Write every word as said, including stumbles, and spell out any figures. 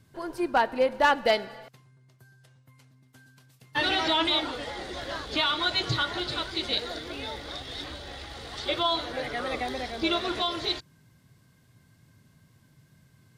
কোনচি বাতিলের ডাক দেন। আপনারা জানেন যে আমাদের ছাত্রছাত্রীদের এবং তৃণমূল কংগ্রেসের